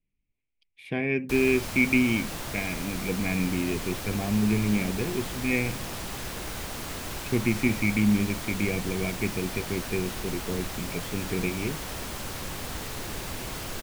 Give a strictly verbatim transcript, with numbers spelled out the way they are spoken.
शायद CD fan मतलब man भी, जैसे उसका नाम मुझे नहीं याद है। उसमें छोटी सी सीडी, म्यूजिक सीडी आप लगा के चलते फिरते उसको रिकॉर्ड मतलब सुनते रहिए।